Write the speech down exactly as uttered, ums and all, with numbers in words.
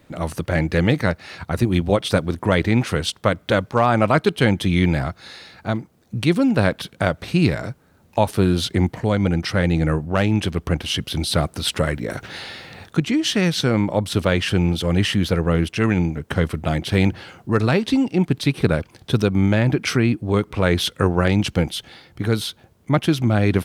of the pandemic. I, I think we watched that with great interest. But uh, Brian, I'd like to turn to you now. Um, given that uh, P.E.A. offers employment and training in a range of apprenticeships in South Australia, could you share some observations on issues that arose during COVID nineteen, relating in particular to the mandatory workplace arrangements? Because much is made of